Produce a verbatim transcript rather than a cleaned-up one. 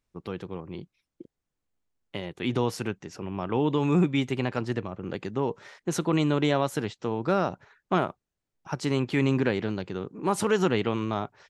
遠いところに、えー、と移動するっていう、そのまあロードムービー的な感じでもあるんだけど、でそこに乗り合わせる人が、まあ、はちにん、きゅうにんぐらいいるんだけど、まあ、それぞれいろんな